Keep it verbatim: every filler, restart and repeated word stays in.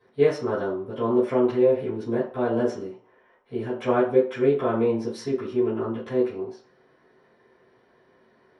Yes, madam, but on the frontier he was met by Leslie. He had tried victory by means of superhuman undertakings.